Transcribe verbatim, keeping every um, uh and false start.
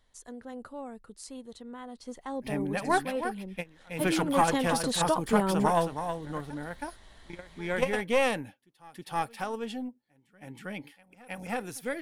and Glencora could see that a man at his elbow was Network, persuading him. Official podcast of Possible Trucks of all, of all of North America. We are, we are here again to talk television and drink. And we have this very